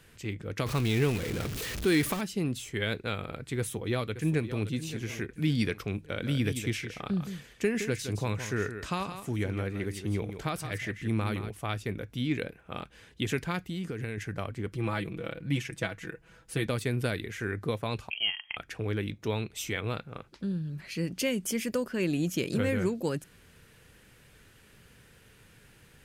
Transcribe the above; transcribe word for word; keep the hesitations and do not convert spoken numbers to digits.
这个赵康明认为呢，对于发现权呃这个索要的真正动机其实是利益的冲呃利益的驱使啊。真实的情况是他复原了这个秦俑，他才是兵马俑发现的第一人啊，也是他第一个认识到这个兵马俑的历史价值，所以到现在也是各方讨论啊，成为了一桩悬案啊。嗯，是，这其实都可以理解，因为如果